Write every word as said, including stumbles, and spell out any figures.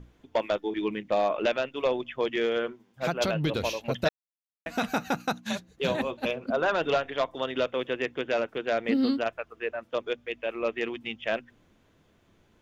jobban megújul, mint a levendula, úgyhogy hát, hát csak büdös. Most... Jó, oké. A levendulánk is akkor van illata, hogy azért közel-közel mész mm-hmm. hozzá, tehát azért nem tudom, öt méterről azért úgy nincsen.